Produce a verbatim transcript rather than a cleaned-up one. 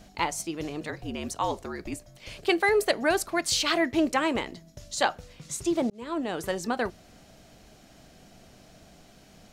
as Steven named her, he names all of the rubies, confirms that rose quartz shattered pink diamond. So, Steven now knows that his mother